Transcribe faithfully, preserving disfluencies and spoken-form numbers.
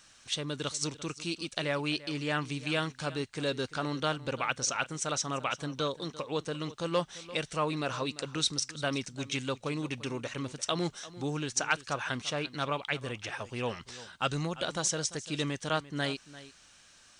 شاي مدرخ زور تركي إيطالياوي إليان فيفيان كاب كلب كانوندال بربعة ساعات ثلاثة أربعة دو انقعوة اللون إرتراوي مرهوي قدوس مسقداميت جوجيلو كوينو ددرو دحر مفتامو بوهل الساعات كاب حمشاي نربع درجة حقيروم أبي مودة ثلاثة كيلومترات ناي